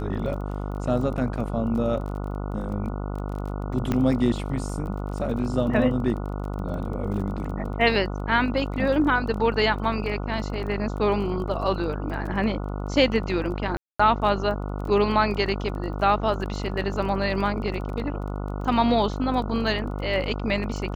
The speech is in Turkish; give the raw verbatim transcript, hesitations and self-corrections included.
Sen zaten kafanda e, bu duruma geçmişsin. Sadece zamanı Evet. bekliyorsun galiba. Öyle bir durum var. Evet, hem bekliyorum hem de burada yapmam gereken şeylerin sorumluluğunu da alıyorum yani. Hani şey de diyorum ki yani daha fazla yorulman gerekebilir, daha fazla bir şeylere zaman ayırman gerekebilir. Tamam olsun ama bunların e, ekmeğini bir şekilde